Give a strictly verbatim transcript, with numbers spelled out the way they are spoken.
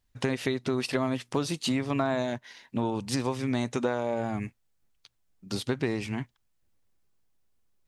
tem um efeito extremamente positivo na, no desenvolvimento da, dos bebês, né?